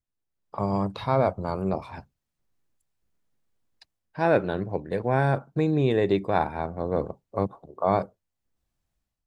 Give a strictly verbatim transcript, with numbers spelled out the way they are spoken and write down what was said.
อ๋อถ้าแบบนั้นเหรอครับถ้าแบบนั้นผมเรียกว่าไม่มีเลยดีกว่าครับเพราะแบบเออผมก็